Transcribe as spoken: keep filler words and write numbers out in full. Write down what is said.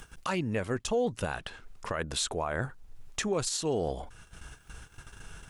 "I never told that," cried the squire, "to a soul."